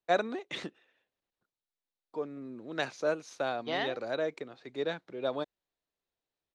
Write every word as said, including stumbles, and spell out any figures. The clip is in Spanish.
carne con una salsa media ¿Ya? rara que no sé qué era, pero era buena.